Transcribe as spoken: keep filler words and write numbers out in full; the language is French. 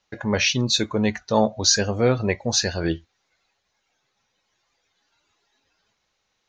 Chaque machine se connectant au serveur n'est conservée.